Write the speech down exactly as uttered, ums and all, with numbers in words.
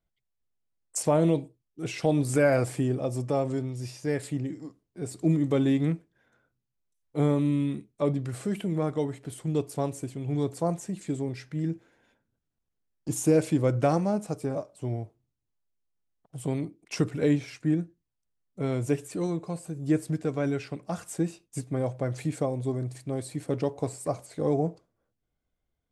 zweihundert ist schon sehr viel. Also da würden sich sehr viele es umüberlegen. Ähm, aber die Befürchtung war, glaube ich, bis hundertzwanzig. Und hundertzwanzig für so ein Spiel ist sehr viel, weil damals hat ja so, so ein Triple A spiel äh, sechzig Euro gekostet. Jetzt mittlerweile schon achtzig. Sieht man ja auch beim FIFA und so, wenn ein neues FIFA-Job kostet es achtzig Euro.